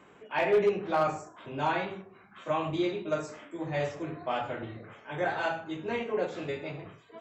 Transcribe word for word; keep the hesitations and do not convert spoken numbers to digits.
I read in class nine from D A V plus two high school Pathardi। अगर आप इतना introduction देते हैं